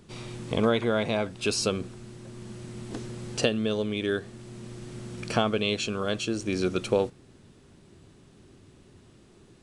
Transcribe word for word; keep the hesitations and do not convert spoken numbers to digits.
And right here I have just some ten millimeter combination wrenches. These are the twelve